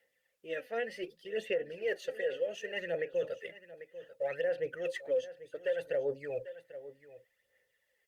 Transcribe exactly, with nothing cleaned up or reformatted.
Η εμφάνιση και κυρίως η ερμηνεία της Σοφίας Βόσου είναι δυναμικότατη. Ο Ανδρέας Μικρούτσικος στο τέλος του τραγουδιού